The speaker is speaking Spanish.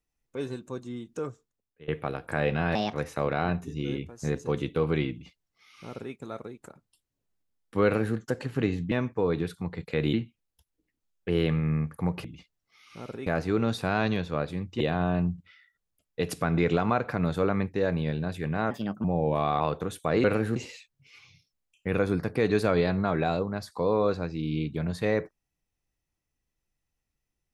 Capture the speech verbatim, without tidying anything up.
Pues el pollito. Epa, la cadena de restaurantes y Epa, sí, el sí. pollito frisbee. La rica, la rica. Pues resulta que Frisbee tiempo ellos como que querían, em, como que, La que rica. hace unos años o hace un tiempo expandir la marca no solamente a nivel nacional, sino como a otros países. Pues resulta, y resulta que ellos habían hablado unas cosas y yo no sé,